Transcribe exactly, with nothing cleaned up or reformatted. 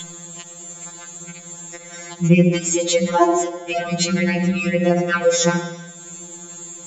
две тысячи двадцать первый чемпионат мира давно вышел.